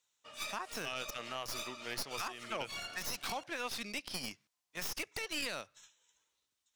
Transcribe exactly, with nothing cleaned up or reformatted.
Warte! Alter, Nasenbluten, wenn ich sowas sehen würde. Der sieht komplett aus wie Niki! Wer skippt denn hier?